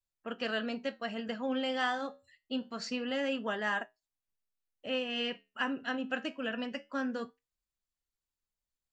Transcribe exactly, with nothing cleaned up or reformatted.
porque realmente pues él dejó un legado imposible de igualar. Eh, a, a mí particularmente cuando